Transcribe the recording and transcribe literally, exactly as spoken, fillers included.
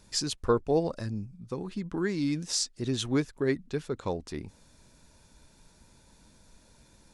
This is purple, and though he breathes, it is with great difficulty.